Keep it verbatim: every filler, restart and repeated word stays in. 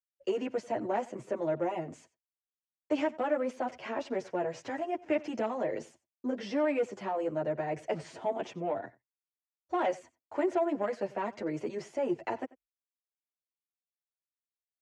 eighty percent less than similar brands. They have buttery soft cashmere sweaters starting at fifty dollars, luxurious Italian leather bags, and so much more. Plus, Quince only works with factories that use safe, ethical